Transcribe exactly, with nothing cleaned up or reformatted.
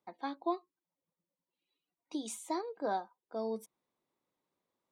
发光。第三个钩子